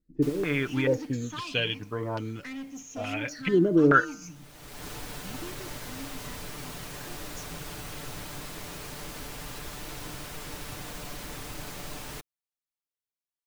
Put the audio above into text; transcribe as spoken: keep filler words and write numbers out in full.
Today, we actually decided to bring on, uh, if you remember,